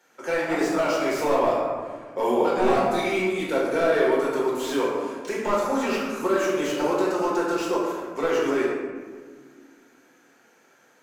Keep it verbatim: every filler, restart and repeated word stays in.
По крайней мере, страшные слова. Вот, латынь и так далее, вот это вот все. Ты подходишь к врачу, говоришь, а вот это вот это что? Врач говорит,